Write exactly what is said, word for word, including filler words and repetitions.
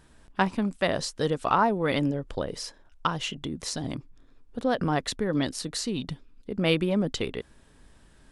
I confess that if I were in their place, I should do the same. But let my experiment succeed. It may be imitated.